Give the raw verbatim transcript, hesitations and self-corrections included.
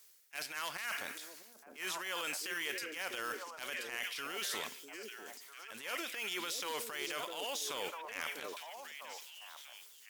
has now happened. Israel and Syria together have attacked Jerusalem. And the other thing he was so afraid of also happened.